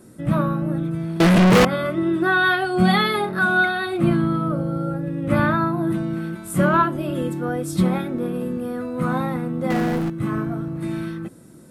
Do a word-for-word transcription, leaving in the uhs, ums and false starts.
And I went on you now. Saw these boys trending and wondered how